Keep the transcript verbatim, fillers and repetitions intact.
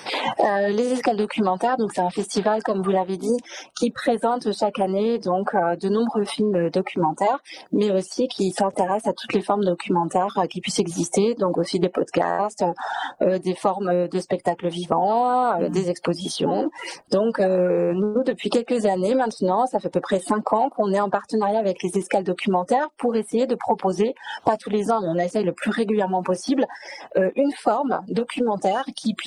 Euh, les escales documentaires, donc c'est un festival, comme vous l'avez dit, qui présente chaque année donc euh, de nombreux films documentaires, mais aussi qui s'intéresse à toutes les formes documentaires euh, qui puissent exister, donc aussi des podcasts, euh, des formes de spectacles vivants, euh, des expositions. Donc euh, nous, depuis quelques années maintenant, ça fait à peu près cinq ans qu'on est en partenariat avec les escales documentaires pour essayer de proposer, pas tous les ans, mais on essaye le plus régulièrement possible, euh, une forme documentaire qui puisse